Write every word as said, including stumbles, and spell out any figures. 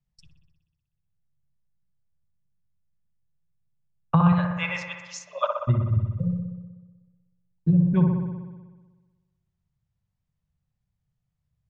Aynen, deniz bitkisi var. Yok yok.